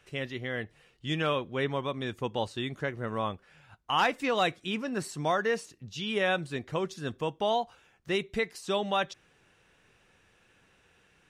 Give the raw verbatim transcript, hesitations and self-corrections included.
Kanji Heron, you know way more about me than football, so you can correct me if I'm wrong. I feel like even the smartest G Ms and coaches in football, they pick so much